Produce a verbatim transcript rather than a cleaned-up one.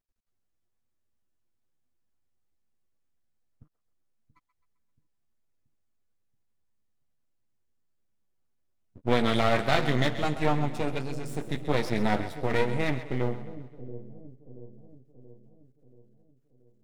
Bueno, la verdad, yo me he planteado muchas veces este tipo de escenarios. Por ejemplo,